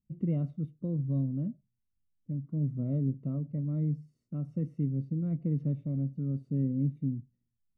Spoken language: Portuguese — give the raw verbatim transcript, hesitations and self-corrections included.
entre aspas, povão, né? Tem um Cão Velho e tal, que é mais acessível, assim, não é aqueles restaurantes que você, enfim,